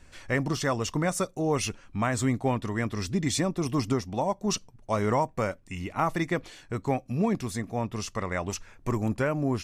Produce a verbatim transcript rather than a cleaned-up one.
Em Bruxelas começa hoje mais um encontro entre os dirigentes dos dois blocos, a Europa e a África, com muitos encontros paralelos. Perguntamos